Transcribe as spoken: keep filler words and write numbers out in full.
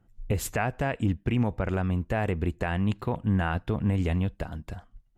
È stata il primo parlamentare britannico nato negli anni ottanta.